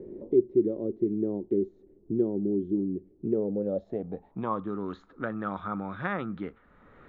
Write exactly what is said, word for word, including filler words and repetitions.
اطلاعات ناقص، ناموزون، نامناسب، نادرست و ناهماهنگ